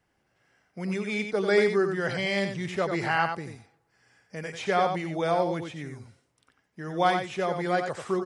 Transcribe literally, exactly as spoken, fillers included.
When you eat the labor of your hands, you shall be happy, and it shall be well with you. Your wife shall be like a fruit